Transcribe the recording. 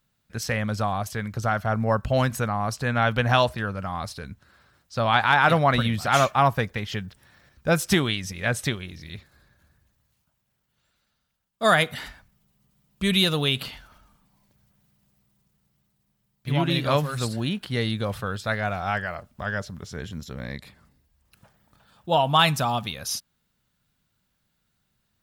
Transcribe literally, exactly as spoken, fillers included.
the same as Austin because I've had more points than Austin. I've been healthier than Austin. So I, I, I don't yeah, want to use, much. I don't, I don't think they should. That's too easy. That's too easy. All right. Beauty of the week. You Beauty of first? the week? Yeah, you go first. I gotta, I gotta, I got some decisions to make. Well, mine's obvious.